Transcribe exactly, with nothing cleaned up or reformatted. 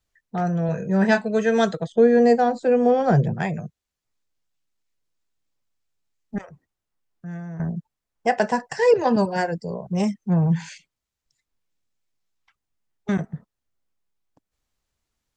あの、よんひゃくごじゅうまんとかそういう値段するものなんじゃないの？うん。うん。やっぱ高いものがあるとね。うん。うん。